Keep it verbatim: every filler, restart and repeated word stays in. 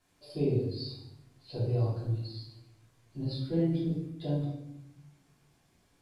"Fears," said the alchemist, in a strangely gentle